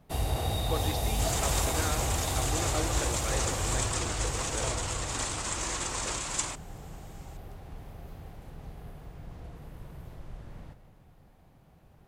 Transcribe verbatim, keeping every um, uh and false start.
consisteix al final en una taula per la paret, una inclinació lateral.